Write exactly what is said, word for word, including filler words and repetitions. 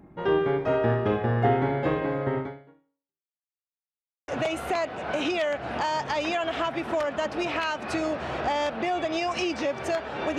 They said here uh, a year and a half before that we have to uh, build a new Egypt with